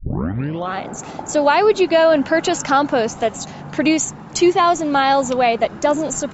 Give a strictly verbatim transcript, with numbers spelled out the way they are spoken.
lines. So why would you go and purchase compost that's produced two thousand miles away that doesn't support